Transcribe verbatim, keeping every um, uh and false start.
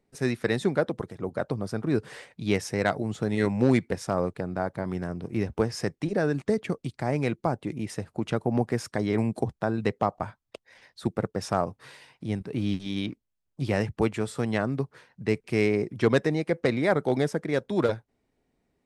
se diferencia un gato porque los gatos no hacen ruido. Y ese era un sonido muy pesado que andaba caminando. Y después se tira del techo y cae en el patio y se escucha como que es cayera un costal de papas súper pesado. Y, ent- y, y ya después yo soñando de que yo me tenía que pelear con esa criatura